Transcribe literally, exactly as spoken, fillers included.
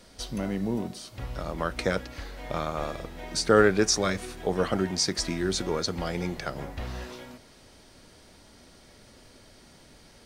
Many moods. Uh, Marquette uh, started its life over one hundred sixty years ago as a mining town.